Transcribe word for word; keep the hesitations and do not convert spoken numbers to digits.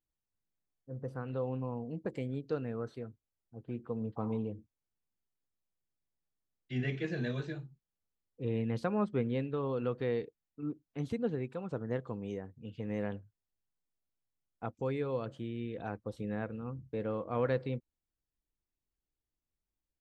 empezando uno, un pequeñito negocio aquí con mi familia. ¿Y de qué es el negocio? Eh, estamos vendiendo lo que en sí nos dedicamos a vender comida en general. Apoyo aquí a cocinar, ¿no? Pero ahora estoy